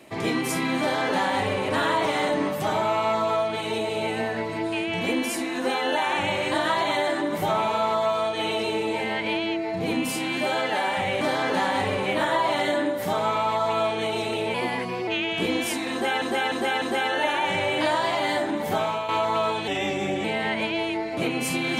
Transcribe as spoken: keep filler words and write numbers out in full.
Into the light I am falling. Into the light I am falling. Into the light, the light I am falling. Into the, the, the, the light I am falling. Into